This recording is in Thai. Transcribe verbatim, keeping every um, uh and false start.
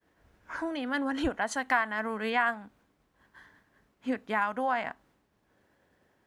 พรุ่งนี้มันวันหยุดราชการนะรู้หรือยังหยุดยาวด้วยอ่ะ